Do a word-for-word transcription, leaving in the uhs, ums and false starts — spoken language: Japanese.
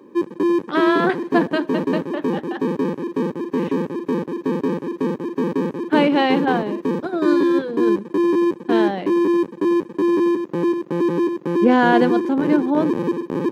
ああ。はいはいはい。うんうんうんうん。はい。いや、でもたまにほん